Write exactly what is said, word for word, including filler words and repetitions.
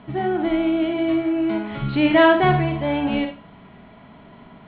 Moving, she knows everything you